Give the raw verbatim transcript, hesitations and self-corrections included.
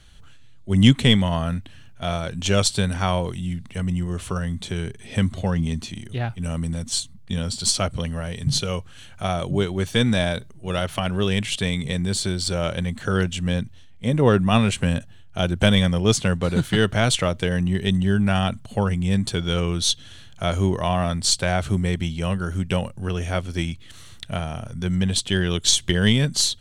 when you came on, uh, Justin, how you, I mean, you were referring to him pouring into you. Yeah. You know, I mean, that's, you know, it's discipling, right? And so uh, w- within that, what I find really interesting, and this is uh, an encouragement and or admonishment, uh, depending on the listener, but if you're a pastor out there and you're, and you're not pouring into those uh, who are on staff who may be younger, who don't really have the uh, the ministerial experience